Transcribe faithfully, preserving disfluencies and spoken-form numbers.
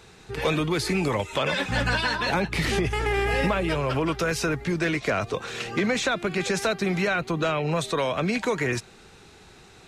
Quando due si ingroppano, anche lì, ma io non ho voluto essere più delicato. Il mashup che ci è stato inviato da un nostro amico che